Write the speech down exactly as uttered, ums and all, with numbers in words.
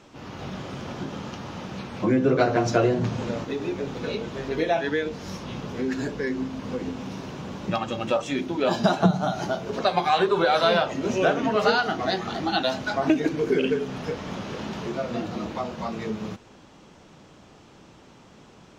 Begitu rekan-rekan sekalian. Jangan ngecor sih itu ya. Pertama kali tuh W A saya. Dan mau ke sana, eh emang ada. Panggil.